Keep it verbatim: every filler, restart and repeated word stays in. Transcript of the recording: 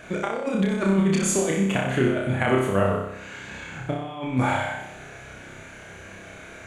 I want to do that movie just so I can capture that and have it forever. Um,